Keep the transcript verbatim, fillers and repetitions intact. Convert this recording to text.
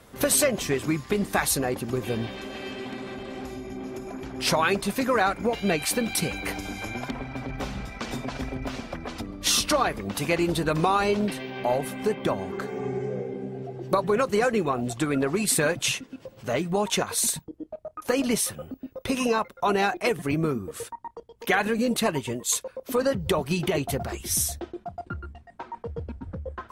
For centuries we've been fascinated with them, trying to figure out what makes them tick, striving to get into the mind of the dog. But we're not the only ones doing the research. They watch us. They listen, picking up on our every move, gathering intelligence for the doggy database.